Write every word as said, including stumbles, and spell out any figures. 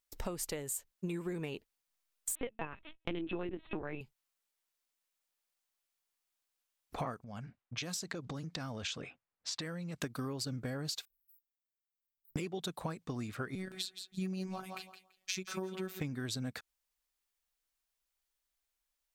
Post is, new roommate. Sit back and enjoy the story. Part one. Jessica blinked owlishly, staring at the girl's embarrassed, unable to quite believe her ears. You mean like? She curled her fingers in a